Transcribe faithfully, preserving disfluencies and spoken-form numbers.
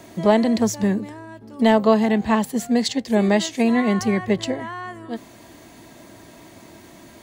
Blend until smooth. Now go ahead and pass this mixture through a mesh strainer into your pitcher.